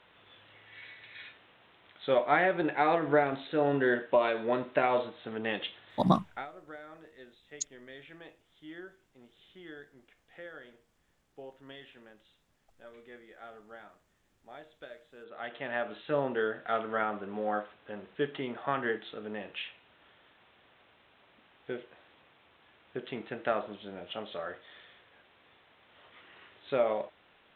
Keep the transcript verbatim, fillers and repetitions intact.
So I have an out of round cylinder by one thousandths of an inch. Uh-huh. Out of round is taking your measurement here and here and comparing both measurements. That will give you out of round. My spec says I can't have a cylinder out of round than more than fifteen hundredths of an inch. fifteen ten thousandths of an inch, I'm sorry. So